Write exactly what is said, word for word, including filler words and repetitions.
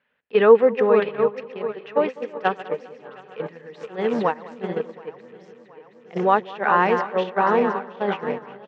It overjoyed him to give the choicest dusters into her slim waxen lips, and watched her eyes grow round with pleasure.